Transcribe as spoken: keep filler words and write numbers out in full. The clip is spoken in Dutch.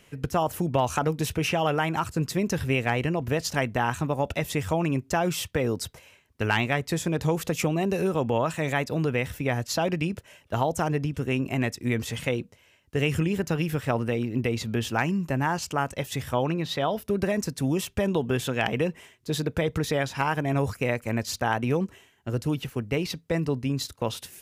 Het betaald voetbal gaat ook de speciale lijn achtentwintig weer rijden op wedstrijddagen waarop F C Groningen thuis speelt. De lijn rijdt tussen het hoofdstation en de Euroborg en rijdt onderweg via het Zuiderdiep, de halte aan de Diepering en het U M C G. De reguliere tarieven gelden in deze buslijn. Daarnaast laat F C Groningen zelf door Drenthe Tours pendelbussen rijden tussen de P plus R's Haren en Hoogkerk en het stadion. Een retourtje voor deze pendeldienst kost